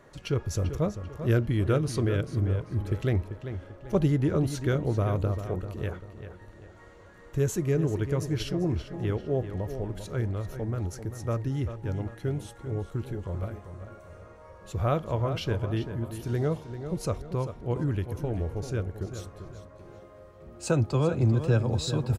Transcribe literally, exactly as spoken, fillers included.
kjøpesentre i en bydel som er under utvikling, fordi de ønsker å være der folk er. T C G Nordicas visjon er å åpne folks øyne for menneskets verdi gjennom kunst og kulturarbeid. Så her arrangerer de utstillinger, konserter og ulike former for scenekunst. Senteret inviterer også til